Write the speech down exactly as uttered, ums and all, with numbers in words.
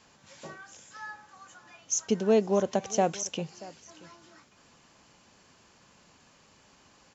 speedway город октябрьский